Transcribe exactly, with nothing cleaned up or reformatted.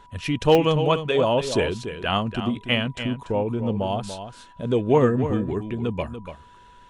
And she told him what they all said, down to the ant who crawled in the moss, and the worm who worked in the bark.